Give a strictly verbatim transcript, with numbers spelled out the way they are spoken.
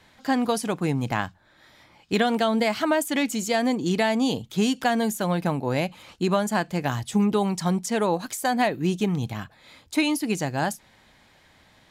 한 것으로 보입니다. 이런 가운데 하마스를 지지하는 이란이 개입 가능성을 경고해 이번 사태가 중동 전체로 확산할 위기입니다. 최인수 기자가